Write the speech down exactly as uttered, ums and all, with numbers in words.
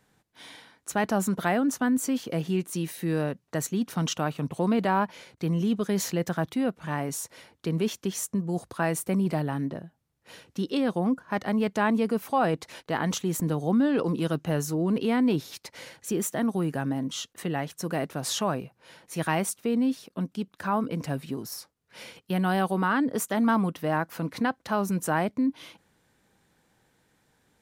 zweitausenddreiundzwanzig erhielt sie für Das Lied von Storch und Dromedar den Libris Literatuurpreis, den wichtigsten Buchpreis der Niederlande. Die Ehrung hat Anjet Danje gefreut, der anschließende Rummel um ihre Person eher nicht. Sie ist ein ruhiger Mensch, vielleicht sogar etwas scheu. Sie reist wenig und gibt kaum Interviews. Ihr neuer Roman ist ein Mammutwerk von knapp tausend Seiten,